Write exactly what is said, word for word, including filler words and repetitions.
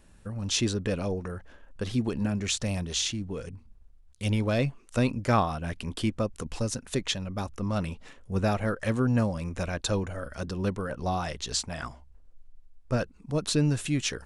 when she's a bit older, but he wouldn't understand as she would. Anyway, thank God I can keep up the pleasant fiction about the money without her ever knowing that I told her a deliberate lie just now. But what's in the future?